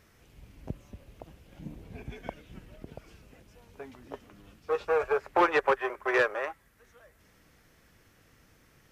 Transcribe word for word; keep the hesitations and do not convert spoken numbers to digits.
Myślę, że wspólnie podziękujemy